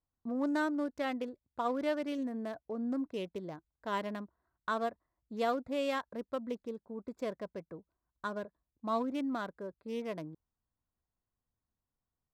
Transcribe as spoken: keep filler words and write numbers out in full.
മൂന്നാം നൂറ്റാണ്ടിൽ പൗരവരിൽ നിന്ന് ഒന്നും കേട്ടില്ല, കാരണം അവർ യൗധേയ റിപ്പബ്ലിക്കിൽ കൂട്ടിച്ചേർക്കപ്പെട്ടു, അവർ മൗര്യന്മാർക്ക് കീഴടങ്ങി.